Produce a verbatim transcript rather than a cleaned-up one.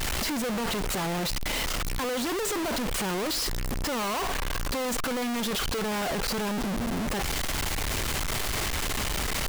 Czyli zobaczyć całość. Ale żeby zobaczyć całość, to to jest kolejna rzecz, która, która tak